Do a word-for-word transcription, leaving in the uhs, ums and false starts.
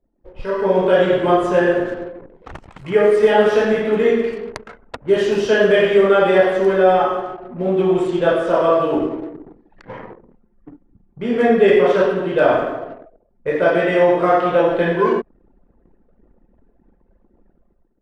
Txoko ontarik mantzen, bihotzean senditurik, Jesusen berri ona behartzuela mundu guztirat zabaldu. Bi mende pasatu dira, eta bere obrak irauten du,